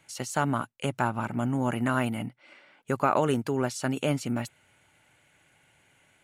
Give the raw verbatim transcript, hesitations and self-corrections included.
Se sama epävarma nuori nainen, joka olin tullessani ensimmäistä.